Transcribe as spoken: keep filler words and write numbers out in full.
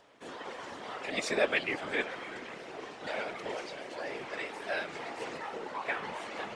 Can you see that menu from here? No, otherwise I say, but it's um,